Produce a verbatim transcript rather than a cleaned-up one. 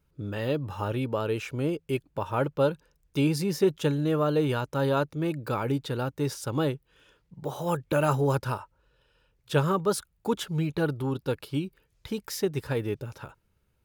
मैं भारी बारिश में एक पहाड़ पर तेज़ी से चलने वाले यातायात में गाड़ी चलाते समय बहुत डरा हुआ था, जहाँ बस कुछ मीटर दूर तक ही ठीक से दिखाई देता था।